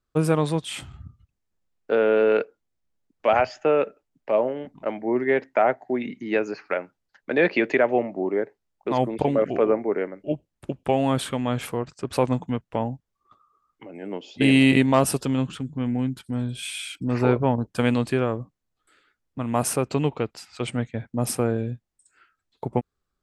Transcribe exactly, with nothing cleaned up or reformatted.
Quais eram os outros? Uh, pasta, pão, hambúrguer, taco e, e asas de frango. Mas eu aqui, eu tirava o hambúrguer. Eu Não, o não sou pão, mais fã de o, hambúrguer, mano. o, o pão acho que é o mais forte, apesar de não comer pão. Mano, eu não sei, mano. E massa eu também não costumo comer muito, mas, mas é Foda. bom, eu também não tirava. Mano, massa, estou no cut, sabes como é que é? Massa é. Ocupa.